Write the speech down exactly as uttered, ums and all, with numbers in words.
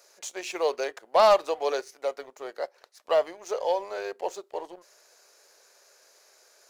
środek, bardzo bolesny dla tego człowieka, sprawił, że on poszedł po rozum